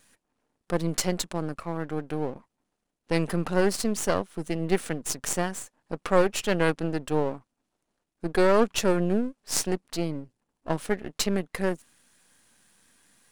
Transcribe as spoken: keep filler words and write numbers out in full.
but intent upon the corridor door, then composed himself with indifferent success, approached and opened the door. The girl Chou Nu slipped in, offered a timid curtsy,